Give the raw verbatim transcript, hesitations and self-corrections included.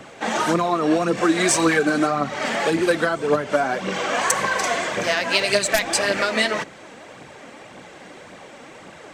went on and won it pretty easily, and then uh, they, they grabbed it right back. Yeah, again, it goes back to momentum.